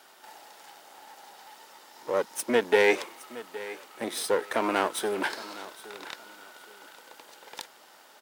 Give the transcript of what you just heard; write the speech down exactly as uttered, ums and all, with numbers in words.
But it's midday. It's midday. Things start coming out soon.